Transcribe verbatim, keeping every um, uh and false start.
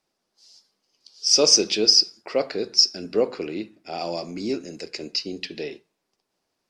Sausages, croquettes and broccoli are our meal in the canteen today.